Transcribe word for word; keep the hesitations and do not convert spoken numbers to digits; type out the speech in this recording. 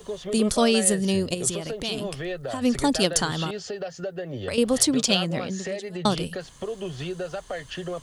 The employees of the new Asiatic Bank, having plenty of time, were able to retain their individuality